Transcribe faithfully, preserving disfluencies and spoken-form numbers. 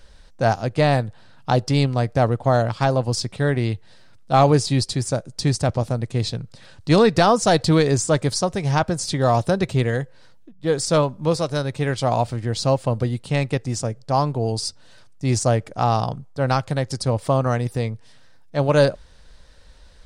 that, again, I deem like that require high level security. I always use two two-step authentication. The only downside to it is like if something happens to your authenticator, so most authenticators are off of your cell phone, but you can't get these like dongles, these like, um, they're not connected to a phone or anything. And what a,